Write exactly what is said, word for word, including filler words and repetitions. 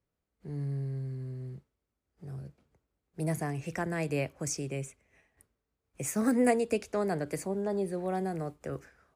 うーんの皆さん引かないでほしいです。えそんなに適当なのって、そんなにズボラなのって